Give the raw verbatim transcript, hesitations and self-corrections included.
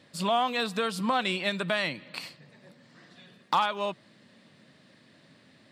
As long as there's money in the bank, I will